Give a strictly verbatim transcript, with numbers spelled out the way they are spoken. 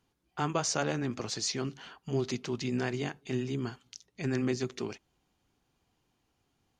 Ambas salen en procesión multitudinaria en Lima, en el mes de octubre.